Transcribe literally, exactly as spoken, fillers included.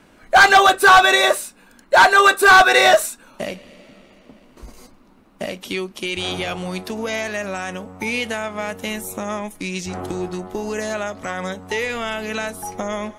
Y'all know what time it is? Y'all know what time it is? É, é que eu queria muito ela, ela não me dava atenção. Fiz de tudo por ela pra manter uma relação.